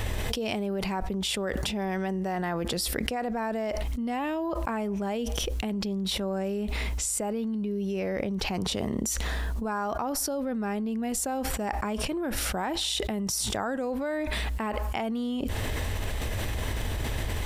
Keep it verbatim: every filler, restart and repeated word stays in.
and it would happen short term and then I would just forget about it. Now I like and enjoy setting New Year intentions while also reminding myself that I can refresh and start over at any